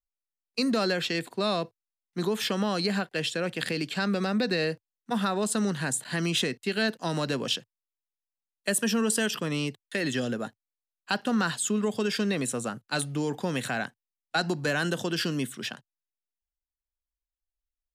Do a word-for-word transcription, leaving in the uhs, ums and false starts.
این دالر شیو کلاب میگفت شما یه حق اشتراک خیلی کم به من بده، ما حواسمون هست همیشه تیغت آماده باشه. اسمشون رو سرچ کنید، خیلی جالبن. حتی محصول رو خودشون نمیسازن، از دورکو میخرن، بعد با برند خودشون میفروشن.